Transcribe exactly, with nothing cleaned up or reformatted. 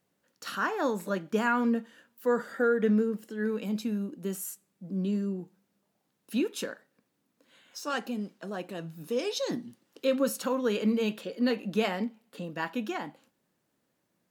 tiles like down for her to move through into this new future. It's like in like a vision. It was totally, and, it, and again, came back again.